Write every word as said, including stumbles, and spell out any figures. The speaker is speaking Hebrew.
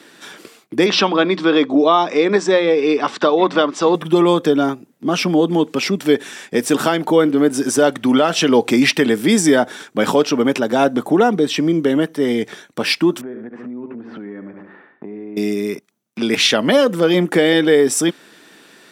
די שמרנית ורגועה, אין איזה הפתעות והמצאות גדולות, אלא משהו מאוד מאוד פשוט, ואצל חיים כהן באמת זה, זה הגדולה שלו כאיש טלוויזיה, ביכולת שלו באמת לגעת בכולם, באיזושהי מין באמת פשטות וצניעות מסוימת. לשמר דברים כאלה, עשרים